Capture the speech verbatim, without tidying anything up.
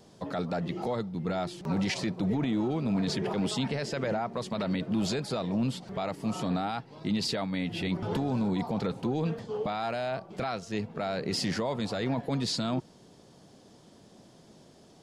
Localidade de Córrego do Braço, no distrito do Guriú, no município de Camusim, que receberá aproximadamente duzentos alunos para funcionar inicialmente em turno e contraturno, para trazer para esses jovens aí uma condição